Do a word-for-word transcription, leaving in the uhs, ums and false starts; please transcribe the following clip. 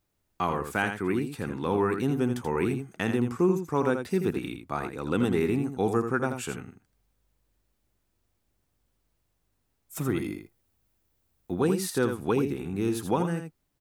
Our factory can lower inventory and improve productivity by eliminating overproduction. three. Waste of waiting is one